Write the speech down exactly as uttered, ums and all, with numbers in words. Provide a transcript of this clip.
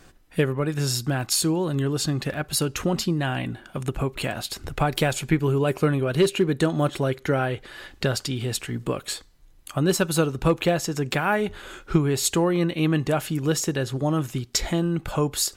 Hey everybody, this is Matt Sewell, and you're listening to episode twenty-nine of the Popecast, the podcast for people who like learning about history but don't much like dry, dusty history books. On this episode of the Popecast is a guy who historian Eamon Duffy listed as one of the ten popes